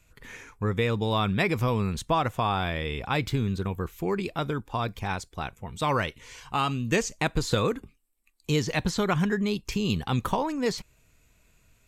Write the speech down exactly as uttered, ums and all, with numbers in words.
We're available on Megaphone, Spotify, iTunes, and over forty other podcast platforms. All right. Um, this episode is episode one hundred eighteen. I'm calling this